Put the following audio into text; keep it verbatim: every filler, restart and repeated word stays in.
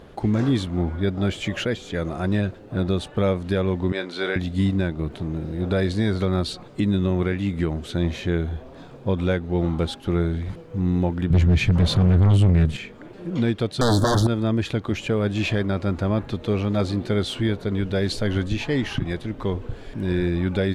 ekumenizmu, jedności chrześcijan, a nie do spraw dialogu międzyreligijnego. Ten judaizm nie jest dla nas inną religią, w sensie odległą, bez której moglibyśmy siebie samych rozumieć. No i to, co jest ważne w namyśle Kościoła dzisiaj na ten temat, to to, że nas interesuje ten judaizm także dzisiejszy, nie tylko judaizm